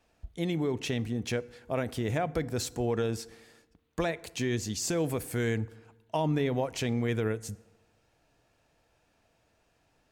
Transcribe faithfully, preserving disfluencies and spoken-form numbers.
Any world championship, I don't care how big the sport is, black jersey, silver fern, I'm there watching whether it's